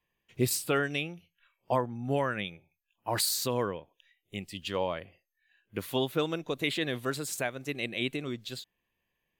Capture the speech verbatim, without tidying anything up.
He's turning our mourning, our sorrow, into joy. The fulfillment quotation in verses seventeen and eighteen we just